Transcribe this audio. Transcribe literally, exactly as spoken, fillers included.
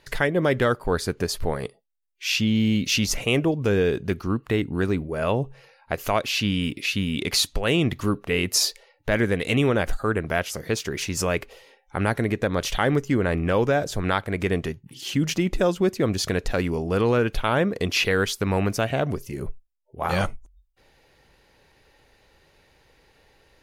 kind of my dark horse at this point. She she's handled the the group date really well. I thought she she explained group dates better than anyone I've heard in Bachelor history. She's like, I'm not going to get that much time with you, and I know that, so I'm not going to get into huge details with you. I'm just going to tell you a little at a time and cherish the moments I have with you. Wow. Yeah.